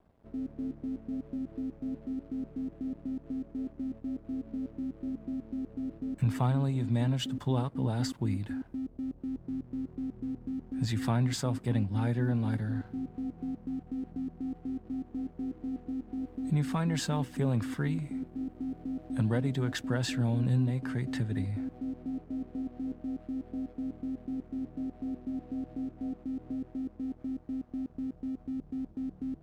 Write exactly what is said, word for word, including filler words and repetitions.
And finally, you've managed to pull out the last weed. As you find yourself getting lighter and lighter, and you find yourself feeling free and ready to express your own innate creativity.